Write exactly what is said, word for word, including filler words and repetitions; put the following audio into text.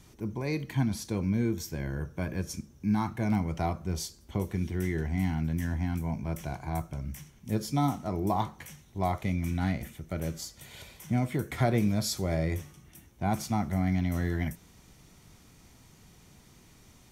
the blade kind of still moves there, but it's not gonna without this poking through your hand, and your hand won't let that happen. It's not a lock locking knife, but it's, you know, if you're cutting this way, that's not going anywhere. You're gonna